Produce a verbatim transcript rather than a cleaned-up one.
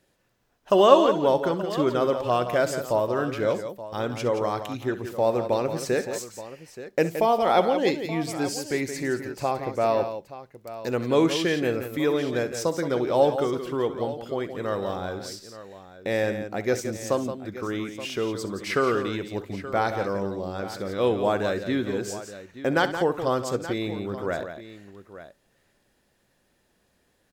Hello and welcome, welcome to another podcast of Father and Joe. I'm Joe Rocky here with Father Boniface Hicks. And Father, I want to use this space here to talk about an emotion and a feeling that's something that we all go through at one point in our lives. And I guess in some degree shows a maturity of looking back at our own lives, going, oh, why did I do this? And that core concept being regret.